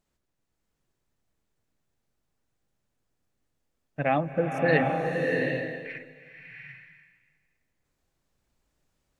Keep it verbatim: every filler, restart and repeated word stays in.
रामफल से।